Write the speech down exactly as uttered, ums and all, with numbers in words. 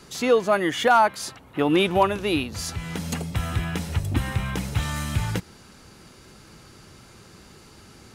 Seals on your shocks, you'll need one of these.